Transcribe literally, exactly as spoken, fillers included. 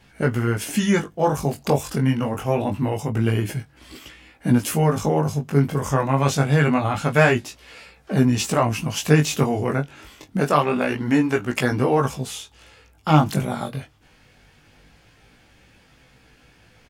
hebben we vier orgeltochten in Noord-Holland mogen beleven. En het vorige Orgelpunt-programma was er helemaal aan gewijd. En is trouwens nog steeds te horen met allerlei minder bekende orgels aan te raden.